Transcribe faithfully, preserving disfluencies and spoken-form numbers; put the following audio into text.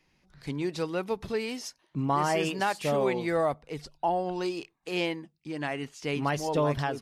Can you deliver, please? My This is not stove, true in Europe. It's only in the United States. My stove has